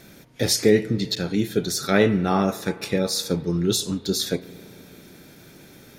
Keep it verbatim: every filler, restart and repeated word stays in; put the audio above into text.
Es gelten die Tarife des Rhein-Nahe-Verkehrsverbundes und des Verkehrsverbundes